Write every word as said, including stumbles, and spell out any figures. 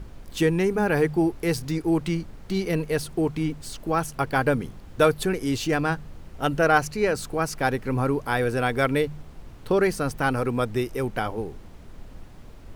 चेन्नईमा रहेको SDOT TNSOT squash अकादमी दक्षिण एसियामा अन्तर्राष्ट्रिय स्क्वास कार्यक्रमहरू आयोजना गर्ने थोरै संस्थानहरूमध्ये एउटा हो।